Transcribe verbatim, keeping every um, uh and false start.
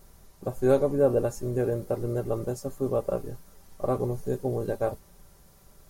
La ciudad capital de las Indias Orientales Neerlandesas fue Batavia, ahora conocida como Yakarta.